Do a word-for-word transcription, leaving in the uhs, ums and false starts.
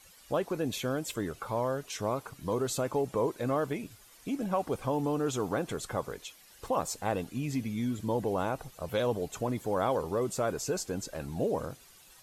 Like with insurance for your car, truck, motorcycle, boat, and R V. Even help with homeowners or renters coverage. Plus, add an easy-to-use mobile app, available twenty-four hour roadside assistance, and more.